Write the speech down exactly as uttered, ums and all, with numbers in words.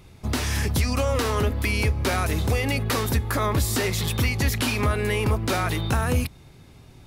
You don't wanna be about it when it comes to conversations. Please just keep my name about it. I